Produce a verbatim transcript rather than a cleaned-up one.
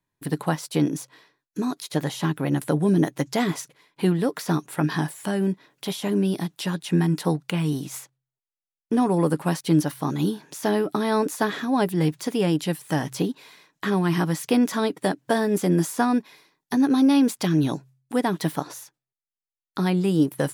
for the questions, much to the chagrin of the woman at the desk, who looks up from her phone to show me a judgmental gaze. Not all of the questions are funny, so I answer how I've lived to the age of thirty, how I have a skin type that burns in the sun, and that my name's Daniel, without a fuss. I leave the